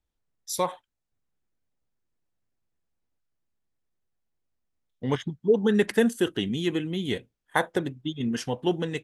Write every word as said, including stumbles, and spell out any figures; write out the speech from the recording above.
صح. ومش مطلوب منك تنفقي مية بالمية، حتى بالدين مش مطلوب منك